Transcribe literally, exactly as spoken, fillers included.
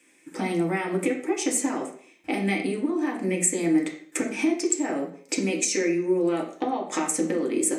playing around with your precious health, and that you will have them examined from head to toe to make sure you rule out all possibilities of